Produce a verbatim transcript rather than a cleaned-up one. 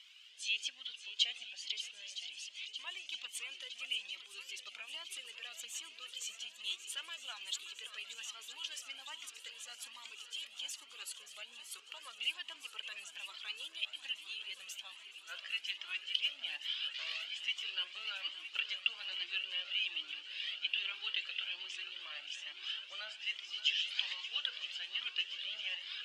Дети будут получать непосредственно здесь. Маленькие пациенты отделения будут здесь поправляться и набираться сил до десяти дней. Самое главное, что теперь появилась возможность миновать госпитализацию мам и детей в детскую городскую больницу. Помогли в этом департамент здравоохранения и другие ведомства. Открытие этого отделения э, действительно было продиктовано, наверное, временем и той работой, которой мы занимаемся. У нас с две тысячи шестого года функционирует отделение